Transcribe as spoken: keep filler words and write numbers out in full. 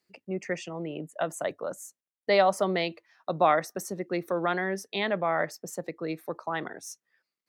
nutritional needs of cyclists. They also make a bar specifically for runners and a bar specifically for climbers.